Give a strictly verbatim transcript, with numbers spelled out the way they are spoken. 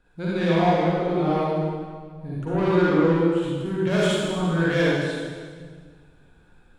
Then they all wept aloud, and tore their robes, and threw dust upon their heads.